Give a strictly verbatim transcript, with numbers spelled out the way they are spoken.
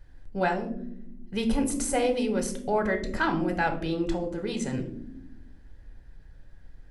Well, thee canst say thee wast ordered to come without being told the reason.